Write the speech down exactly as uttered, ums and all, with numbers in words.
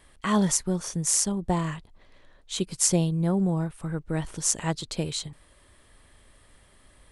Alice Wilson's so bad. She could say no more for her breathless agitation.